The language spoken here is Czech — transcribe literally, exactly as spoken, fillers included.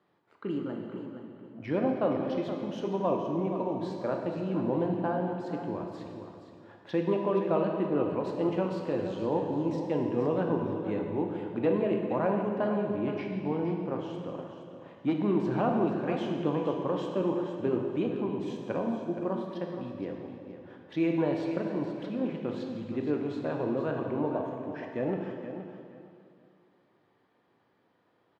v Clevelandu. Jonathan přizpůsoboval únikovou strategii momentálním situacím. Před několika lety byl v Los Angeleské zoo umístěn do nového výběhu, kde měli orangutani větší volný prostor. Jedním z hlavních rysů tohoto prostoru byl pěkný strom uprostřed výběhu. Při jedné z prvních příležitostí, kdy byl do svého nového domova vpuštěn,